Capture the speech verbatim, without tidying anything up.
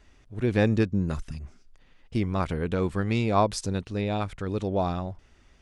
would have ended nothing, he muttered over me obstinately after a little while.